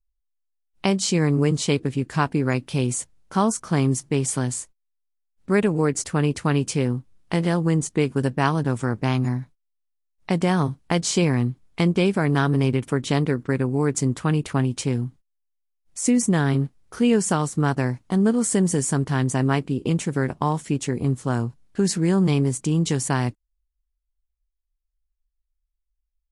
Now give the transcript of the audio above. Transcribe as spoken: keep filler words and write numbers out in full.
Ed Sheeran wins Shape of You copyright case, calls claims baseless. Brit Awards twenty twenty-two, Adele wins big with a ballad over a banger. Adele, Ed Sheeran, and Dave are nominated for Gender Brit Awards in twenty twenty-two. Suze nine, Cleo Sol's mother, and Little Sims's Sometimes I Might Be Introvert all feature Inflow, whose real name is Dean Josiah